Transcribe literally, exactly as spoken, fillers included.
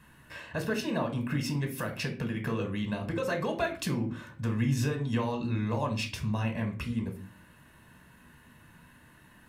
especially now increasingly fractured political arena. Because I go back to the reason y'all launched My M P in the